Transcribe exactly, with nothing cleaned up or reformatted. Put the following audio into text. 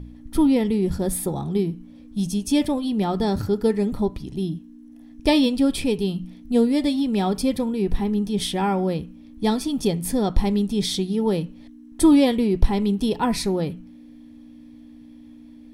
住院率和死亡率，以及接种疫苗的合格人口比例。该研究确定，纽约的疫苗接种率排名第十二位，阳性检测排名第十一位，住院率排名第二十位。